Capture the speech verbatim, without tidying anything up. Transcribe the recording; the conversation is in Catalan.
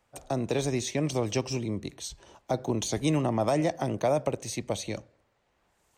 en tres edicions dels Jocs Olímpics, aconseguint una medalla en cada participació.